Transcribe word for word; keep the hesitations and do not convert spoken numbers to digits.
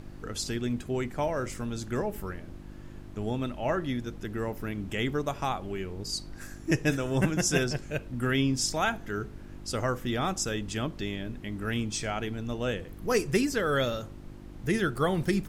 of stealing toy cars from his girlfriend. The woman argued that the girlfriend gave her the Hot Wheels, and the woman says Green slapped her, so her fiance jumped in and Green shot him in the leg. Wait, these are uh, these are grown people.